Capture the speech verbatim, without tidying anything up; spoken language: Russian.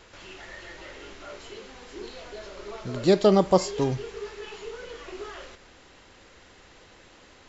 где то на посту